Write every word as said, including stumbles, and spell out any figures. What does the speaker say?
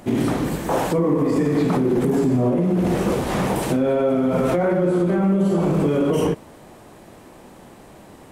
Corul Bisericii Priorității Noi, care, vă spuneam, nu sunt